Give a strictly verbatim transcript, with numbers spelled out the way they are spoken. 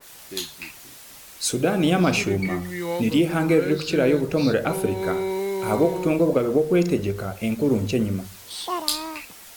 Sudaani y'amashuuma neryehanga eriri kukirayo obuto muri Africa ahabw'okutunga obugabe bw'okwetegeka enkuru nky'enyima.